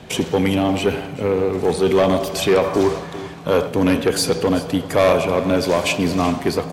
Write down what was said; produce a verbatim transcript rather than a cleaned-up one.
Připomínám, že vozidla nad tři a půl tuny, těch se to netýká, žádné zvláštní známky za